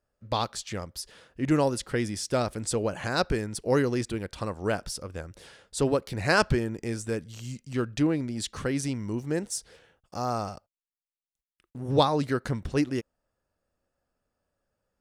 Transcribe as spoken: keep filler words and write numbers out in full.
box jumps. You're doing all this crazy stuff. And so what happens, or you're at least doing a ton of reps of them. So what can happen is that you're doing these crazy movements uh, while you're completely